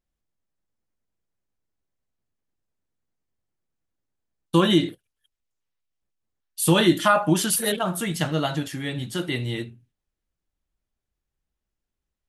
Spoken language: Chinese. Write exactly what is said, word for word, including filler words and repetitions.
所以，所以他不是世界上最强的篮球球员，你这点也